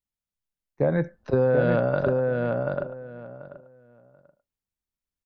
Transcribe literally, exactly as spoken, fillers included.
كانت كانت آه، آه،